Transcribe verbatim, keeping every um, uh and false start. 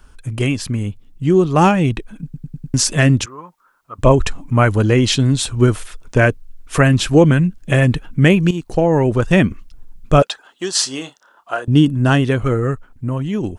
against me. You lied, Andrew, about my relations with that French woman and made me quarrel with him. But you see, I need neither her nor you.